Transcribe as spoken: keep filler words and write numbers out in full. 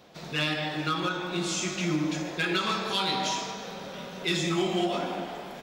that Namal Institute, that Namal College is no more.